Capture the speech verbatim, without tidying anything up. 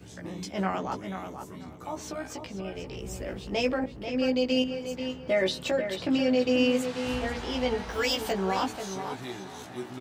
in our allotment. All sorts of communities. There's neighbor communities, there's church communities, there's even grief and loss.